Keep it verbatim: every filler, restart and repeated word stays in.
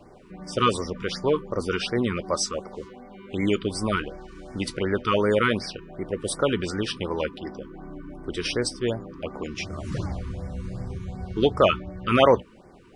Сразу же пришло разрешение на посадку. И ее тут знали, ведь прилетало и раньше, и пропускали без лишней волокиты. Путешествие окончено. «Лука, а народ